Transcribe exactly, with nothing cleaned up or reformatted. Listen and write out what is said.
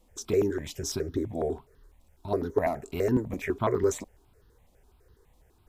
it's dangerous to send people on the ground in, but you're probably less